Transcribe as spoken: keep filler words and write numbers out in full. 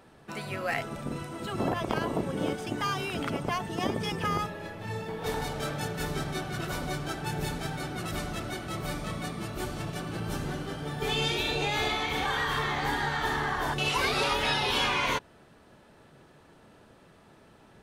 the U A。祝福大家虎年行大运，全家平安健康。新年快乐！